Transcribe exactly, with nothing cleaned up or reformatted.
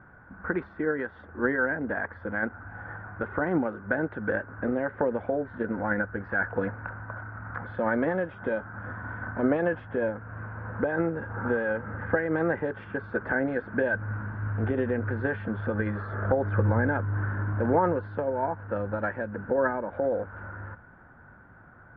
pretty serious rear end accident. The frame was bent a bit, and therefore the holes didn't line up exactly. So I managed to, I managed to bend the frame and the hitch just the tiniest bit and get it in position so these bolts would line up. The one was so off though that I had to bore out a hole